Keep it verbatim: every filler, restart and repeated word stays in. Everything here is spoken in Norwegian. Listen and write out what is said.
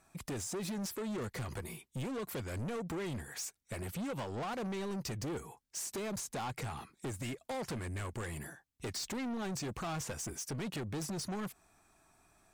Decisions for your company. You look for the no-brainers. And if you have a lot of mailing to do, Stamps dot com is the ultimate no-brainer. It streamlines your processes to make your business more